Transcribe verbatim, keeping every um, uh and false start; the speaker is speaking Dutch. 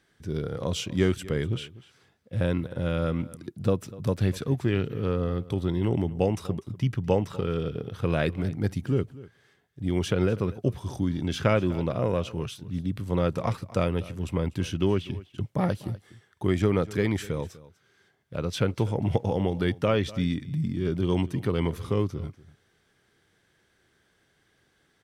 uh, als jeugdspelers. En um, dat, dat heeft ook weer uh, tot een enorme band, ge, diepe band ge, geleid met, met die club. Die jongens zijn letterlijk opgegroeid in de schaduw van de Adelaarshorst. Die liepen vanuit de achtertuin, had je volgens mij een tussendoortje, zo'n paadje. Kon je zo naar het trainingsveld. Ja, dat zijn toch allemaal, allemaal details die, die uh, de romantiek alleen maar vergroten.